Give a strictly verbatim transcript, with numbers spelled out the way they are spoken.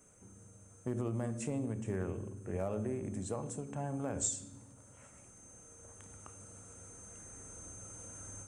It will change material reality. It is also timeless.